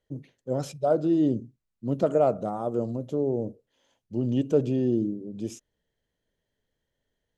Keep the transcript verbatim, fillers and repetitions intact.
É uma cidade muito agradável, muito bonita de, de